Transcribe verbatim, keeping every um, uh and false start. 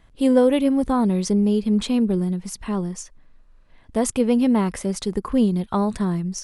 He loaded him with honors and made him chamberlain of his palace, thus giving him access to the queen at all times.